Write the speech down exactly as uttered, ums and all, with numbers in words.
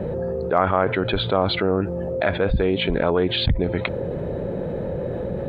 dihydrotestosterone, F S H and L H significant.